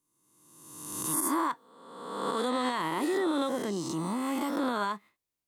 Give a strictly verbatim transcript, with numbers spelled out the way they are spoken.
子供があらゆる物事に疑問を抱くのは